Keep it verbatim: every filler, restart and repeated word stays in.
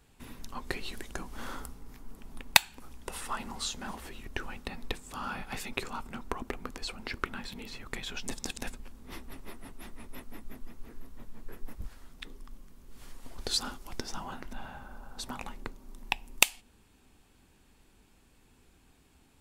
Okay, here we go. The final smell for you to identify. I think you'll have no problem with this one. Should be nice and easy. Okay, so sniff, sniff, sniff. What does that? What does that one uh, smell like?